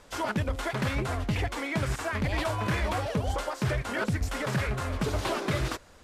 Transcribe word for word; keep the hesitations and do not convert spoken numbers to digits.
Drug didn't affect me, kept me in the sack and they don't feel. So I stayed music's the escape to the front end.